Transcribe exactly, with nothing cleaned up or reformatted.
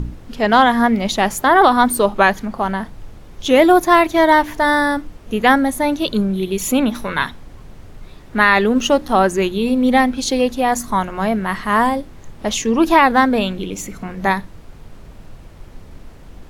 کنار هم نشستن و با هم صحبت میکنن. جلوتر که رفتم دیدم مثل اینکه انگلیسی میخونن. معلوم شد تازگی میرن پیش یکی از خانمای محل و شروع کردن به انگلیسی خوندن.